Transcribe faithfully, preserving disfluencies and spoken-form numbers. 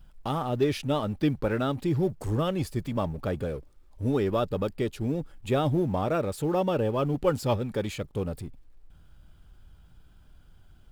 આ આદેશના અંતિમ પરિણામથી હું ઘૃણાની સ્થિતિમાં મુકાઈ ગયો. હું એવા તબક્કે છું જ્યાં હું મારા રસોડામાં રહેવાનું પણ સહન કરી શકતો નથી.